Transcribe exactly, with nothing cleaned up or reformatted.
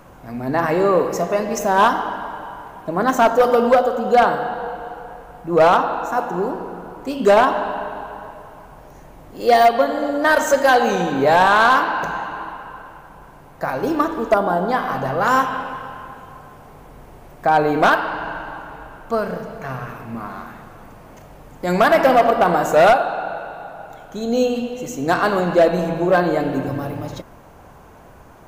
Yang mana? Ayo, siapa yang bisa? Yang mana, satu atau dua atau tiga? Dua, satu, tiga. Ya, benar sekali ya. Kalimat utamanya adalah kalimat pertama. Yang mana kalimat pertama, Sir? Kini sisingaan menjadi hiburan yang digemari masyarakat.